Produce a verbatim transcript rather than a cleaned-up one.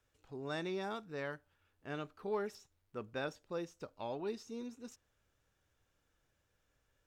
Plenty out there. And of course, the best place to always seems to